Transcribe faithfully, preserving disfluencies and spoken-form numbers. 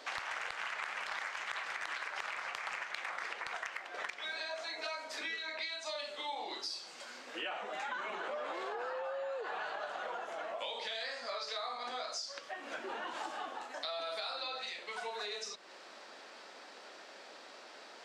Vielen herzlichen Dank, Trier, geht's euch gut? Ja. Okay, alles klar, man hört's. Äh, für alle Leute, bevor wir jetzt